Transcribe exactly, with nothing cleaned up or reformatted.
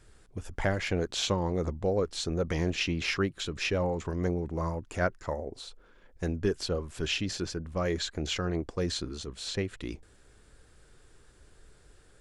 With the passionate song of the bullets and the banshee shrieks of shells were mingled loud catcalls and bits of facetious advice concerning places of safety.